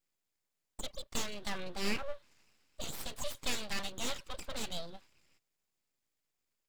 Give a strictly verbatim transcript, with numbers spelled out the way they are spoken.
Capitaine d'hommes d'armes, il se distingue dans les guerres contre la ville.